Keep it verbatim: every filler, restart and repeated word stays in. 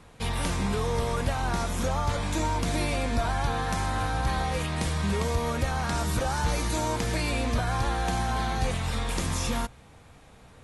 Non avrò dubbi mai, non avrai dubbi mai.